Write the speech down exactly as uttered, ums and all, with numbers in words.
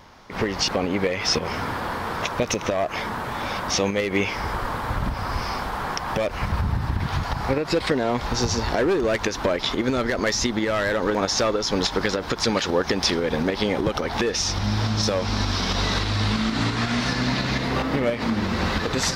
pretty cheap on eBay, so that's a thought. So maybe. But, but that's it for now. This is I really like this bike. Even though I've got my C B R, I don't really want to sell this one just because I've put so much work into it and making it look like this. So anyway, but this